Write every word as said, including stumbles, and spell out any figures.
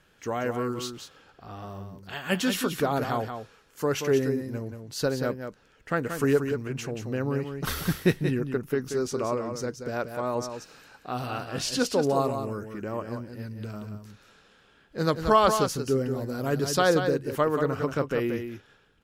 drivers. Um, I, I just I just forgot, forgot how, how frustrating, frustrating, you know, you know setting, setting up, up, trying to trying free, to free up conventional, conventional memory. memory. You're going to fix this and auto-exec bat files. files. Uh, uh, it's, it's just, just a lot, lot of work, work you know, and, and, and um, in the, in the process, process of doing, doing all that, I decided, I decided that if I were going to hook up a